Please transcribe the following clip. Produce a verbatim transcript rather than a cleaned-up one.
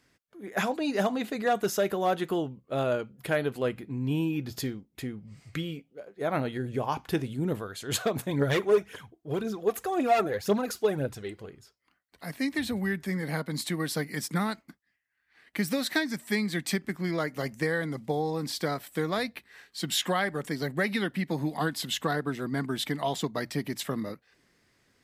help me help me figure out the psychological uh, kind of like need to to be, I don't know, you're yop to the universe or something, right? Like, what is what's going on there? Someone explain that to me, please. I think there's a weird thing that happens too, where it's like it's not. Because those kinds of things are typically like like there in the bowl and stuff. They're like subscriber things. Like regular people who aren't subscribers or members can also buy tickets from a